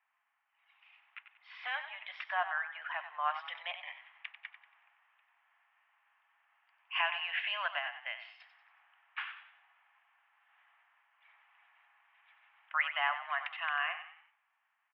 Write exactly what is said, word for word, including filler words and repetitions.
Soon you discover you have lost a mitten. How do you feel about this? Breathe out one time.